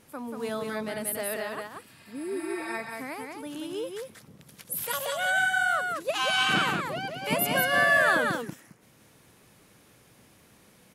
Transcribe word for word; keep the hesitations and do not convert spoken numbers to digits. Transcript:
from, from Wilmer, Wilmer, Minnesota. Minnesota. We are currently setting up! Yeah! Fist bump!